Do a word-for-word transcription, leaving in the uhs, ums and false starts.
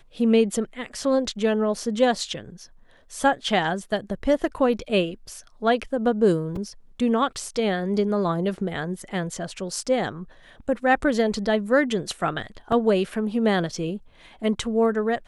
he made some excellent general suggestions, such as that the pithecoid apes, like the baboons, do not stand in the line of man's ancestral stem, but represent a divergence from it, away from humanity, and toward a